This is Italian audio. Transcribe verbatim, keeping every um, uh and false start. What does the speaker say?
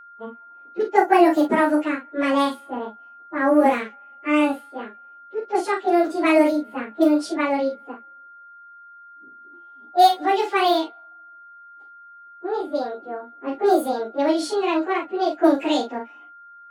Tutto quello che provoca malessere, paura, ansia, tutto ciò che non ti valorizza, che non ci valorizza. E voglio fare un esempio, alcuni esempi, voglio scendere ancora più nel concreto.